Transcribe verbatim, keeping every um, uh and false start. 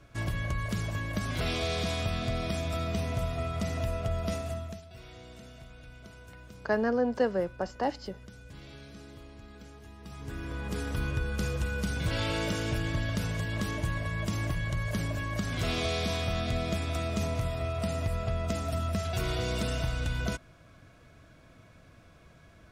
Канал эн тэ вэ поставьте.